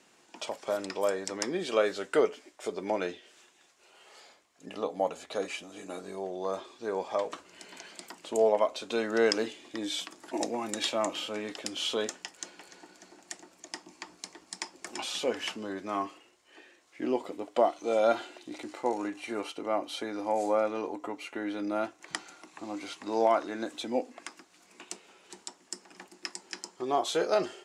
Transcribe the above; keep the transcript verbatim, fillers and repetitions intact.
top end lathe. I mean, these lathes are good for the money. Your little modifications, you know, they all uh, they all help. So all I've had to do really is I'll wind this out so you can see. It's so smooth now. If you look at the back there, you can probably just about see the hole there, the little grub screws in there, and I've just lightly nipped him up, and that's it then.